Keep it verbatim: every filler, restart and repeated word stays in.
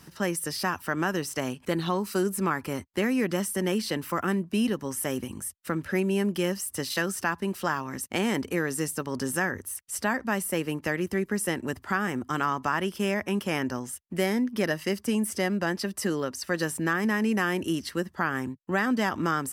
place to shop for Mother's Day than Whole Foods Market. They're your destination for unbeatable savings, from premium gifts to show-stopping flowers and irresistible desserts. Start by saving thirty-three percent with Prime on all body care and candles. Then get a fifteen-stem bunch of tulips for just nine ninety-nine each with Prime. Round out Mom's